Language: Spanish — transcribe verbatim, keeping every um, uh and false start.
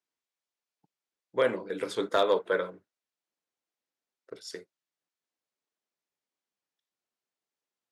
Bueno, el resultado, pero, pero sí.